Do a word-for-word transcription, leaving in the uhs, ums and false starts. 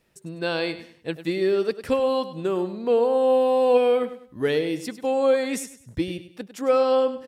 night and feel the cold no more. Raise your voice, beat the drum,